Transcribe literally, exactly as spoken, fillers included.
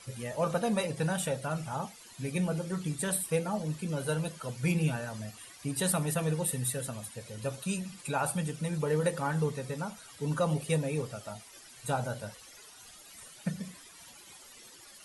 है। और पता है मैं इतना शैतान था, लेकिन मतलब जो टीचर्स थे ना उनकी नज़र में कभी नहीं आया मैं। टीचर्स हमेशा मेरे को सिंसियर समझते थे, जबकि क्लास में जितने भी बड़े बड़े कांड होते थे ना उनका मुखिया मैं ही होता था ज़्यादातर।